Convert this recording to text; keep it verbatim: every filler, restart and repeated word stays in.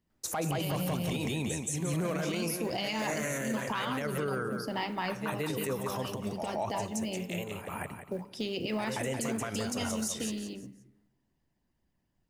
fighting fucking demons. You know, you know what I mean? Isso é notável, I never, funcionar mais I didn't feel comfortable talking to anybody. Porque eu acho que no fim a gente